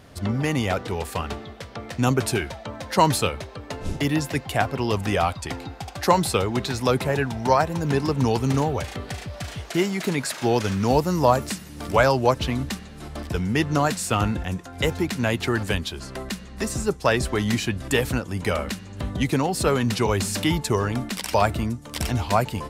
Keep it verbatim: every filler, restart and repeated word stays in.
many outdoor fun. Number two, Tromsø. It is the capital of the Arctic. Tromsø, which is located right in the middle of northern Norway. Here you can explore the northern lights, whale watching, the midnight sun and epic nature adventures. This is a place where you should definitely go. You can also enjoy ski touring, biking and hiking.